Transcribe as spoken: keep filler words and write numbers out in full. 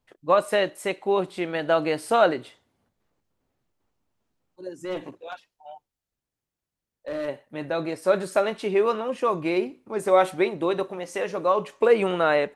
Gosta, você curte Metal Gear Solid? Por exemplo, que eu acho é, Metal Gear Solid, o Silent Hill eu não joguei, mas eu acho bem doido. Eu comecei a jogar o de Play um na época.